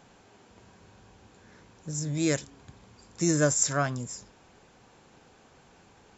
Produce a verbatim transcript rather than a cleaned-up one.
сбер ты засранец